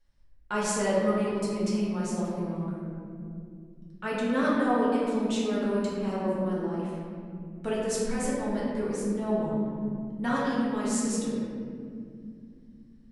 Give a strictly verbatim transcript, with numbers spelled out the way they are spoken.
I said, unable to contain myself any longer. I do not know what influence you are going to have over my life, but at this present moment there is no one, not even my sister,